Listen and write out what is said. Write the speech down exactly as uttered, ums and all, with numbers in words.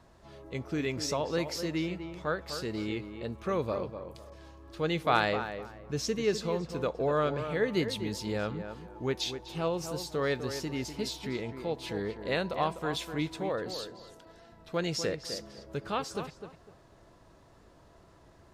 including Salt Lake City, Park City, and Provo. twenty-five. The city is home to the Orem Heritage Museum, which tells the story of the city's history and culture and offers free tours. twenty-six. The cost of